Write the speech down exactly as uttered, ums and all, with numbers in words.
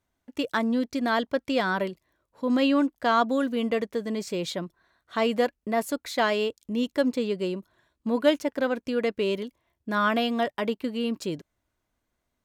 ആയിരത്തിഅഞ്ഞൂറ്റിനാല്പത്തിആറിൽ ഹുമയൂൺ കാബൂൾ വീണ്ടെടുത്തതിനുശേഷം ഹൈദർ നസുക്ക് ഷായെ നീക്കം ചെയ്യുകയും മുഗൾ ചക്രവർത്തിയുടെ പേരിൽ നാണയങ്ങൾ അടിക്കുകയും ചെയ്തു.